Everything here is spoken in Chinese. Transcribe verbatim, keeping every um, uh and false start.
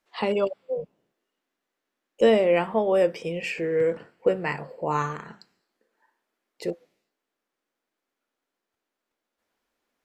还有对，然后我也平时会买花，就